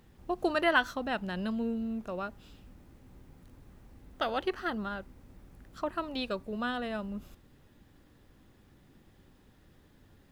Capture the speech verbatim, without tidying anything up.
ว่ากูไม่ได้รักเขาแบบนั้นนะมึงแต่ว่าแต่ว่าที่ผ่านมาเขาทำดีกับกูมากเลยอ่ะมึง